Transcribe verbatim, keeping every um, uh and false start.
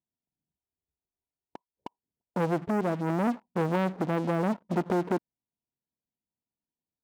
Obupiira buno obwa kiragala buteekeddwa